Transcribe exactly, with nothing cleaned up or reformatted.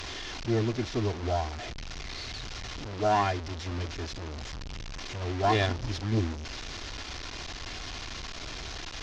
We are looking for the why. Why did you make this move? You know, why yeah. this move?